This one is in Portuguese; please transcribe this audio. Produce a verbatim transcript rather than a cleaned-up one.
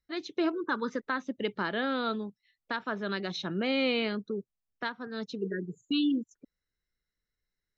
queria te perguntar, você está se preparando? Está fazendo agachamento? Está fazendo atividade física?